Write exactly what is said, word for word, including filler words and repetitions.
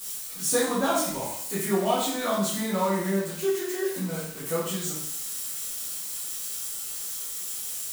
The same with basketball. If you're watching it on the screen and all you're hearing is the chirp, chirp, chirp, and the, the coaches,